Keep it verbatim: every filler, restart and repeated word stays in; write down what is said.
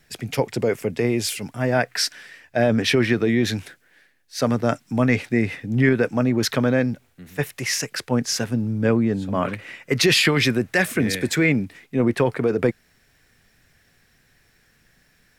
It's been talked about for days from Ajax. Um, it shows you they're using some of that money. They knew that money was coming in. Mm-hmm. fifty-six point seven million, Somebody. Mark. It just shows you the difference yeah. between, you know, we talk about the big